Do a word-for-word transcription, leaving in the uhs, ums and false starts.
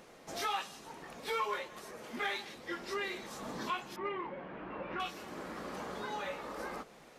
Just do it! Make your dreams come true! Just do it!